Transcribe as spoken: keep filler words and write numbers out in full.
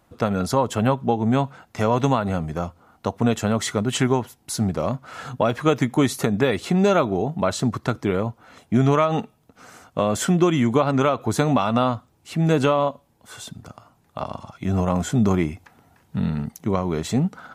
다면서 저녁 먹으며 대화도 많이 합니다. 덕분에 저녁 시간도 즐겁습니다. 와이프가 듣고 있을 텐데 힘내라고 말씀 부탁드려요. 윤호랑 어, 순돌이 육아하느라 고생 많아. 힘내자. 좋습니다. 아, 윤호랑 순돌이 음, 육아하고 계신